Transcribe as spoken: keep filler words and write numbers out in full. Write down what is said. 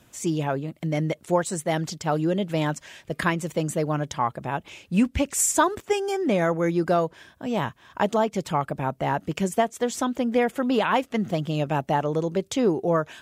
see how you – and then that forces them to tell you in advance the kinds of things they want to talk about. You pick something in there where you go, oh, yeah, I'd like to talk about that because that's there's something there for me. I've been thinking about that a little bit too. Or